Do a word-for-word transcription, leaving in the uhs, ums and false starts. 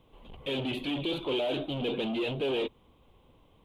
El Distrito Escolar Independiente de